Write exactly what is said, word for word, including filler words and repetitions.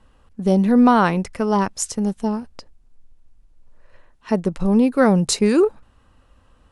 Then her mind collapsed in a thought. Had the pony grown too?